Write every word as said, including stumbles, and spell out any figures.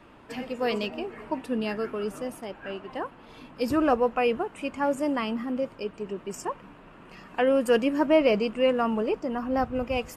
থাকিব এনেকে খুব ধুনিয়াকৈ কৰিছে সাইড পাৰি কিটা এজোৰ লব পাৰিব three thousand nine hundred eighty rupees আৰু যদি ভাবে ৰেডি টুৱে লম বুলি তেনহলে আপোনালোকে